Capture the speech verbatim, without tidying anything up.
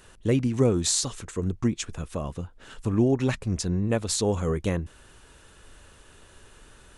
Lady Rose suffered from the breach with her father, for Lord Lackington never saw her again.